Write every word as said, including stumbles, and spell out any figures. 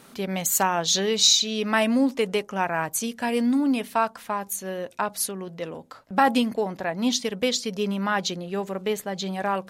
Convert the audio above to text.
de mesaje și mai multe declarații care nu ne fac față absolut deloc. Ba din contra, ne știrbește din imagine. Eu vorbesc la general